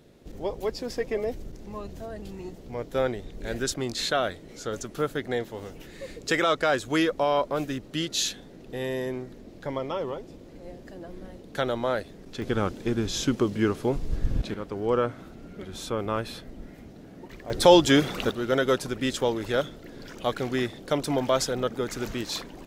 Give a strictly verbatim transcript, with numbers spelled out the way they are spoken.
What, what's your second name? Motoni. Motoni, and this means shy, so it's a perfect name for her. Check it out, guys. We are on the beach in Kamanai, right? Yeah, Kanamai. Kanamai. Check it out. It is super beautiful. Check out the water. It is so nice. I told you that we're going to go to the beach while we're here. How can we come to Mombasa and not go to the beach?